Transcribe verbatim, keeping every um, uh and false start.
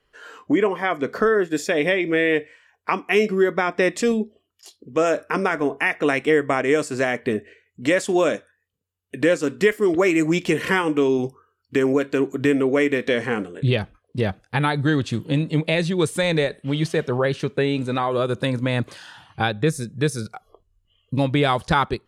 We don't have the courage to say, hey, man, I'm angry about that, too, but I'm not going to act like everybody else is acting. Guess what? There's a different way that we can handle than what the than the way that they're handling. Yeah. Yeah. And I agree with you. And, and as you were saying that, when you said the racial things and all the other things, man, uh, this is this is going to be off topic.